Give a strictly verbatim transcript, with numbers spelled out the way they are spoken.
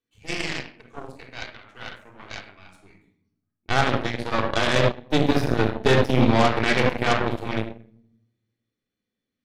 Can the Colts get back on track from what happened last week? I don't think so. I think this is a dead team walk, and I got the Cowboys twenty.